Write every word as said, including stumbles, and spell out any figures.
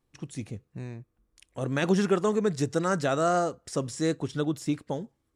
कुछ सीखें। और मैं कोशिश करता हूँ कि मैं जितना ज़्यादा सबसे कुछ ना कुछ सीख पाऊँ